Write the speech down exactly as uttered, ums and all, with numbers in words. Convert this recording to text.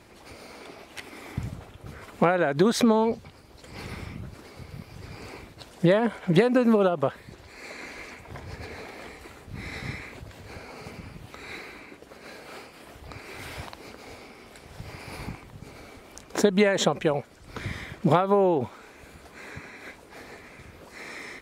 Voilà, doucement. Viens, viens de nouveau là-bas. C'est bien, champion. Bravo.